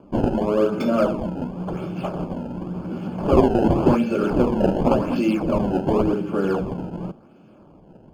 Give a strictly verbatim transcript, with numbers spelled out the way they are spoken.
or, you know, things that are difficult to see come before this prayer.